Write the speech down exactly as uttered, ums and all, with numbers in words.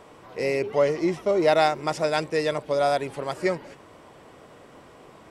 eh, pues hizo, y ahora más adelante ella nos podrá dar información.